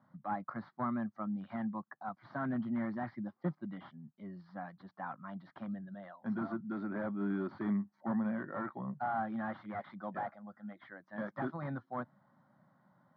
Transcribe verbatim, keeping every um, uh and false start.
by Chris Foreman from the Handbook uh, for Sound Engineers. Actually, the fifth edition is uh, just out. Mine just came in the mail. And so. does it does it have the uh, same Foreman article? Uh, you know, I should actually go back yeah. and look and make sure it's in. Yeah, it's definitely in the fourth.